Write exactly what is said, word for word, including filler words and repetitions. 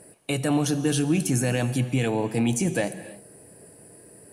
Это может даже выйти за рамки Первого комитета.